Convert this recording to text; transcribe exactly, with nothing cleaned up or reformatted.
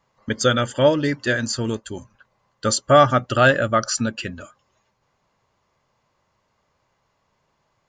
Mit seiner Frau lebt er in Solothurn; das Paar hat drei erwachsene Kinder.